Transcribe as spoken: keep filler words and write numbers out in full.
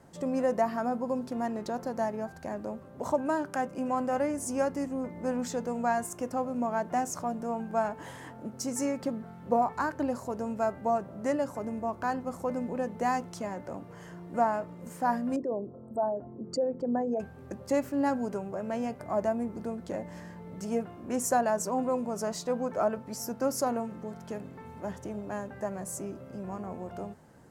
تو میره ده همه بگم که من نجات دریافت کردم. خب من قد ایماندارای زیادی رو به رو شدم و از کتاب مقدس خواندم و چیزی که با عقل خودم و با دل خودم با قلب خودم او را درک کردم و فهمیدم و چرا که من یک طفل نبودم و من یک آدمی بودم که دیگه بیست سال از عمرم گذشته بود، حالا بیست و دو سالم بود که وقتی من به مسیح ایمان آوردم.